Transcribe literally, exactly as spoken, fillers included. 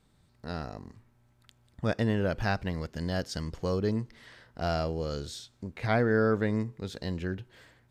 um, what ended up happening with the Nets imploding uh, was Kyrie Irving was injured.